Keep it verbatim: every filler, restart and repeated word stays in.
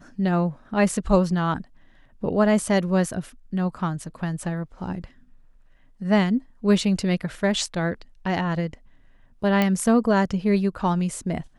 No, I suppose not. But what I said was of no consequence, I replied. Then, wishing to make a fresh start, I added, But I am so glad to hear you call me Smith.